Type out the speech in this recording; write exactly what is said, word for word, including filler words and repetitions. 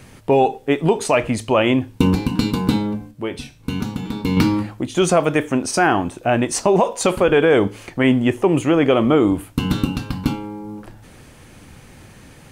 but it looks like he's playing, which which does have a different sound, and it's a lot tougher to do. I mean, your thumb's really got to move.